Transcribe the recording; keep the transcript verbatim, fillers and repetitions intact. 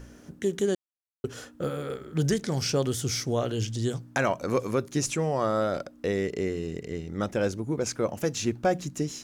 Quel, quel est euh, le déclencheur de ce choix, allais-je dire? Alors, v- votre question euh, est, est, est, m'intéresse beaucoup parce que, en fait, j'ai pas quitté